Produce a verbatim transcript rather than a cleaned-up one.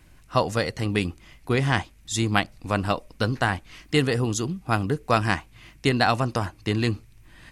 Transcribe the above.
hậu vệ Thanh Bình, Quế Hải, Duy Mạnh, Văn Hậu, Tấn Tài, tiền vệ Hùng Dũng, Hoàng Đức, Quang Hải, tiền đạo Văn Toàn, Tiến Lưng.